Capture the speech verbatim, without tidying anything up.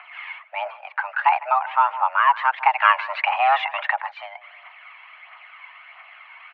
Men et konkret mål for, hvor meget topskattegrænsen skal hæves, ønsker partiet